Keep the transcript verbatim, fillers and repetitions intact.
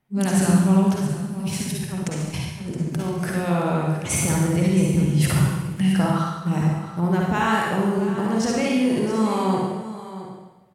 Voilà, ça va longtemps. Donc, euh, c'est un des derniers pays, je crois. D'accord. Ouais. On n'a pas, on n'a jamais eu, non,